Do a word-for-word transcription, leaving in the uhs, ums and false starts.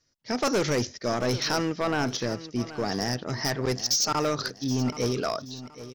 Cafodd y rheithgor ei hanfon adref ddydd Gwener oherwydd salwch un aelod.